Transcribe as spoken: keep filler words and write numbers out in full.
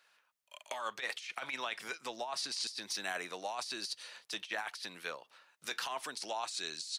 are a bitch. I mean, like the, the losses to Cincinnati, the losses to Jacksonville, the conference losses